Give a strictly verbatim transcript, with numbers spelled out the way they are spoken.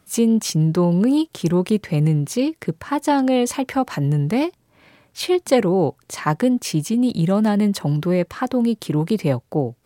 진 진동이 기록이 되는지 그 파장을 살펴봤는데 실제로 작은 지진이 일어나는 정도의 파동이 기록이 되었고